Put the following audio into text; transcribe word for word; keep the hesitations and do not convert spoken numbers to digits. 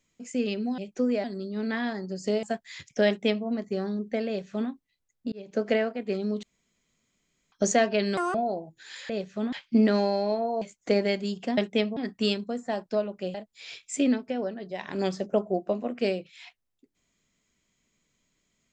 exhibimos estudiar, el niño nada, entonces todo el tiempo metido en un teléfono y esto creo que tiene mucho, o sea que no, teléfono, no este, dedican el tiempo, el tiempo exacto a lo que es, sino que bueno, ya no se preocupan porque